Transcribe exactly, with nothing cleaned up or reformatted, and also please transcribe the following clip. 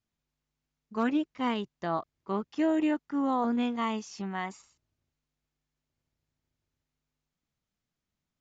ご理解とご協力をお願いします。